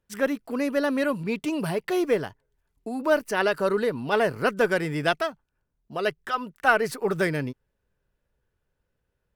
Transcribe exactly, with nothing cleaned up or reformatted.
खासगरी कुनै बेला मेरो मिटिङ भएकै बेला उबर चालकहरूले मलाई रद्द गरिदिँदा त मलाई कम्ता रिस उठ्दैन नि।